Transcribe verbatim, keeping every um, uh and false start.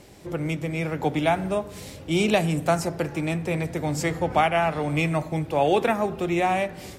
Permiten ir recopilando y las instancias pertinentes en este Consejo para reunirnos junto a otras autoridades